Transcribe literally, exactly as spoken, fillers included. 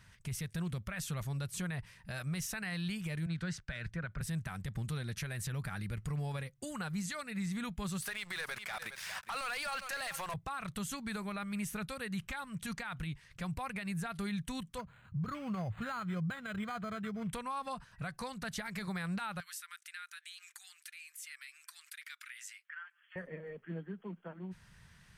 che si è tenuto presso la Fondazione eh, Messanelli, che ha riunito esperti e rappresentanti appunto delle eccellenze locali per promuovere una visione di sviluppo sostenibile per Capri. Allora io al telefono parto subito con l'amministratore di Come to Capri, che ha un po' organizzato il tutto. Bruno, Flavio, ben arrivato a Radio Punto Nuovo. Raccontaci anche com'è andata questa mattinata di incontri insieme, incontri capresi. Grazie, eh, prima di tutto un saluto